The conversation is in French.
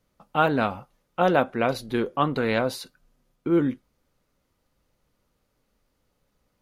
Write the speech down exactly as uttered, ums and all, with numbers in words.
à la à la place de Andreas Ölteis.